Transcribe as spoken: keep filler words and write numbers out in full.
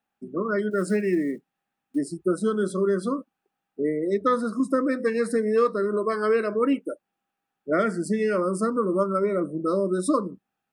¿no? Hay una serie de, de situaciones sobre eso. Eh, entonces, justamente en este video también lo van a ver a Morita. ¿Ya? Si siguen avanzando, lo van a ver al fundador de Sony.